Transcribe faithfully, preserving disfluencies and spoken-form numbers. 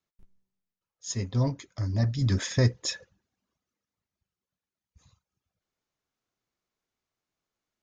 C'est donc un habit de fête.